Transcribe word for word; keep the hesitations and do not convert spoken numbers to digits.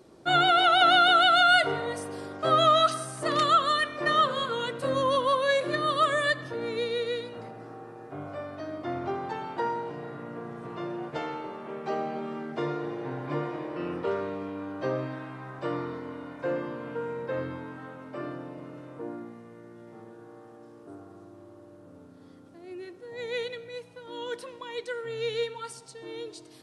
Dream was changed